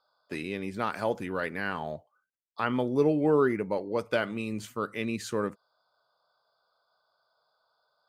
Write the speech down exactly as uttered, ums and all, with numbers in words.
and he's not healthy right now, I'm a little worried about what that means for any sort of